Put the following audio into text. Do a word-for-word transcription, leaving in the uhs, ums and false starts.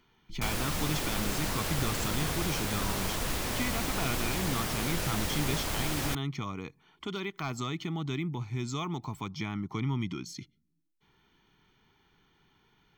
کردن خودش به اندازه کافی داستانی خودشو داشت که یه دفعه برادرای ناتنی تموچین بهش عین میزنن که آره تو داری غذایی که ما داریم با هزار مکافات جمع میکنیم و میدوزی.